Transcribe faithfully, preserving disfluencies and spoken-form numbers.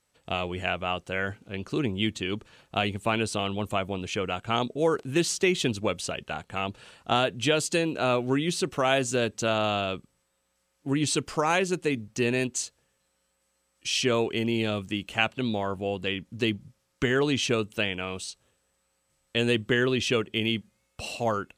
uh, we have out there, including YouTube. Uh, you can find us on one five one the show dot com or this station's website dot com. Uh, Justin, uh, were you surprised that uh, were you surprised that they didn't show any of the Captain Marvel? They they barely showed Thanos, and they barely showed any part